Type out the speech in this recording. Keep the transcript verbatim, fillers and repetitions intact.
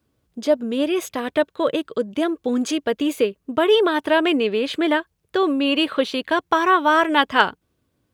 जब मेरे स्टार्टअप को एक उद्यम पूंजीपति से बड़ी मात्रा में निवेश मिला तो मेरी खुशी का पारावार न था।